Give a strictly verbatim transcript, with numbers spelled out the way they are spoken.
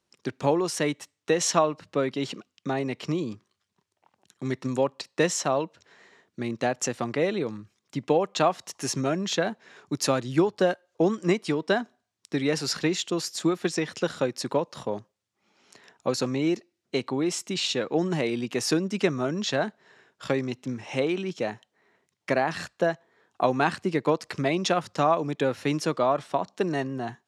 Der Paulus sagt, deshalb beuge ich meine Knie. Und mit dem Wort deshalb meint er das Evangelium. Die Botschaft, dass Menschen, und zwar Juden und Nicht-Juden, durch Jesus Christus zuversichtlich können zu Gott kommen. Also wir egoistischen, unheiligen, sündigen Menschen können mit dem heiligen, gerechten, allmächtigen Gott Gemeinschaft haben und wir dürfen ihn sogar Vater nennen,